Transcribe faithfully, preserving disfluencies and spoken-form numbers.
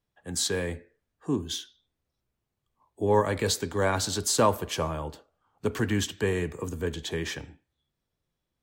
and say, whose? Or I guess the grass is itself a child, the produced babe of the vegetation.